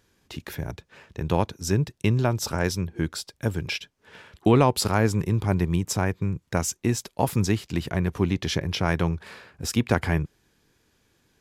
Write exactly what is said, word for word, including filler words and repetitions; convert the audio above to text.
fährt. Denn dort sind Inlandsreisen höchst erwünscht. Urlaubsreisen in Pandemiezeiten, das ist offensichtlich eine politische Entscheidung. Es gibt da kein